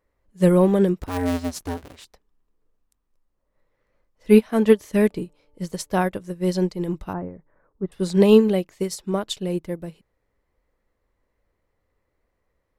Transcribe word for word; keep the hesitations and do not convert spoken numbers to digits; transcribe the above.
The Roman Empire is established. three hundred thirty is the start of the Byzantine Empire, which was named like this much later by